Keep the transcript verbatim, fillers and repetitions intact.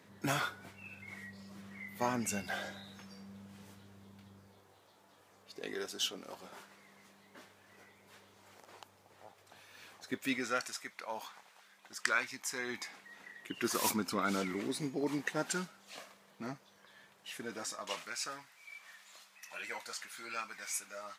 Na? Wahnsinn. Ich denke, das ist schon irre. Es gibt, wie gesagt, es gibt auch das gleiche Zelt, gibt es auch mit so einer losen Bodenplatte. Ne? Ich finde das aber besser, weil ich auch das Gefühl habe, dass du da